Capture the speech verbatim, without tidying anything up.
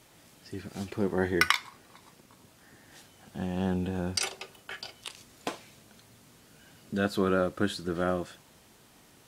See if I can put it right here. And uh, that's what uh, pushes the valve.